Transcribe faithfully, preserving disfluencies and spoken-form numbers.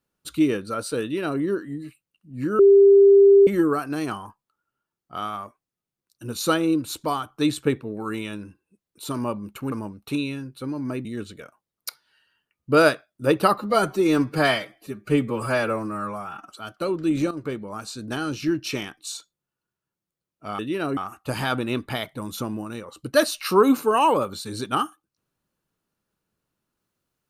kids. I said, you know, you're you're, you're here right now, uh, in the same spot these people were in. Some of them twenty, some of them ten, some of them maybe years ago. But they talk about the impact that people had on their lives. I told these young people, I said, now's your chance, uh, you know, uh, to have an impact on someone else. But that's true for all of us, is it not?